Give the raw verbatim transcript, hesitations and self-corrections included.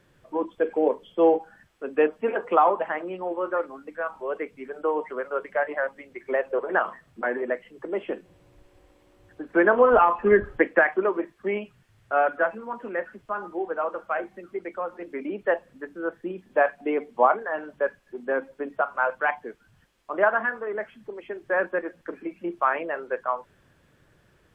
approach the court. So there's still a cloud hanging over the Nondigram verdict, even though Shubhendu Adhikari has been declared the winner by the Election Commission. The Trinamool, after its spectacular victory, uh, doesn't want to let this one go without a fight, simply because they believe that this is a seat that they've won and that there's been some malpractice. On the other hand, the Election Commission says that it's completely fine and the council